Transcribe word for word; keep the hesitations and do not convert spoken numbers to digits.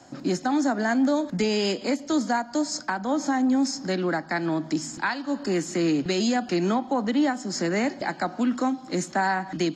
Y estamos hablando de estos datos a dos años del huracán Otis, algo que se veía que no podría suceder. Acapulco está de